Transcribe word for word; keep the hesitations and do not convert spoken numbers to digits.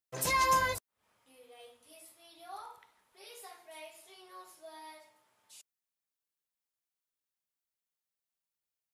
Do you like this video? Please subscribe Sreenu's World.